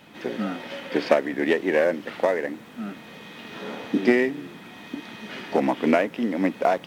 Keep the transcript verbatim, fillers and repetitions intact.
de sabiduría irán de cuadran que como que no hay que no me está aquí